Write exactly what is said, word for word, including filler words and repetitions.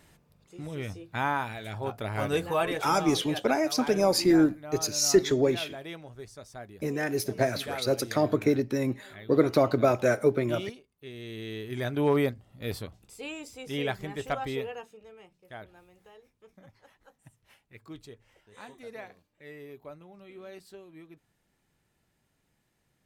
Sí, Muy sí, bien. Sí. Ah, las otras Cuando áreas. Dijo áreas, obvious ones, but I have something else here. It's a situation, and that is the passwords. That's a complicated thing. We're going to talk about that opening up. Y, eh, y le anduvo bien eso. Sí, sí, sí. Y la gente está pidiendo. Llegar a fin de mes, que claro. Es fundamental. Escuche, antes era, eh, cuando uno iba a eso, vio que